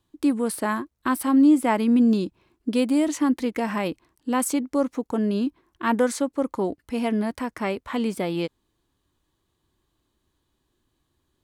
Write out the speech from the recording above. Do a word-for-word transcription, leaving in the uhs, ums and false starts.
दिवसआ आसामनि जारिमिननि गेदेर सान्थ्रि गाहाय लाचित बरफुकननि आदर्शफोरखौ फेहेरनो थाखाय फालिजायो।